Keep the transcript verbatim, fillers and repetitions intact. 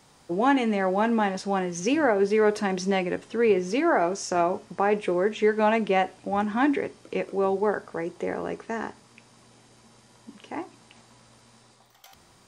one in there, one minus one is zero. zero times negative three is zero. So, by George, you're going to get one hundred. It will work right there like that. Okay?